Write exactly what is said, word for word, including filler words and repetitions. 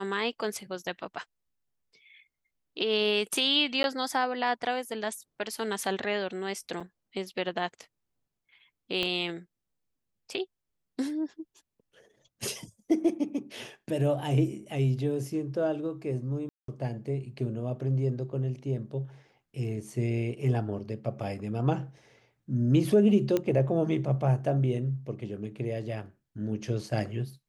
mamá y consejos de papá. Eh, sí, Dios nos habla a través de las personas alrededor nuestro, es verdad. Em, sí. Pero ahí, ahí yo siento algo que es muy importante y que uno va aprendiendo con el tiempo, es eh, el amor de papá y de mamá. Mi suegrito, que era como mi papá también, porque yo me crié allá muchos años,